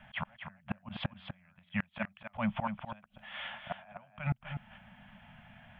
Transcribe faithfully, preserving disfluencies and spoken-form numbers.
that was seven point four percent at open.